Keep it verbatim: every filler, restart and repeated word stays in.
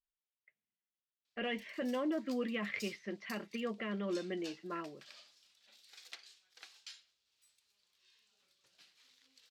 Yr oedd ffynnon o ddŵr iachus yn tardu o ganol y mynydd mawr.